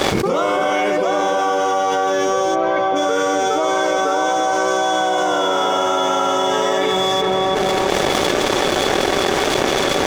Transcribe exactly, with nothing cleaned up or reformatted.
Bye bye.